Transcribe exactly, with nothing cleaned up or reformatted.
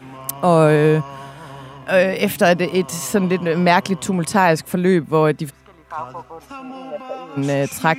Og øh, øh, efter et, et sådan lidt mærkeligt tumultarisk forløb, hvor de øh, trak